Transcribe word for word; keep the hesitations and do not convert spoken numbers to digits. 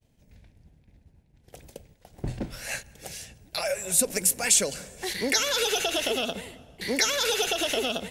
Uh, something special.